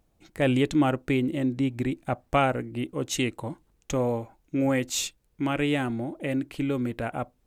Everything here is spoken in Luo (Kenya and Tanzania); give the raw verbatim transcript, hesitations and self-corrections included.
ka liet mar piny en digri apar gi ochiko to ng'wech mar yamo en kilomita